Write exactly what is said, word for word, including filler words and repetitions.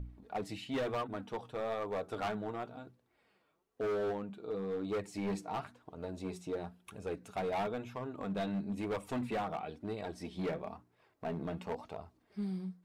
als ich hier war, meine Tochter war drei Monate alt und äh, jetzt sie ist acht und dann sie ist hier seit drei Jahren schon und dann sie war fünf Jahre alt, ne, als sie hier war, mein, meine Tochter. Mhm.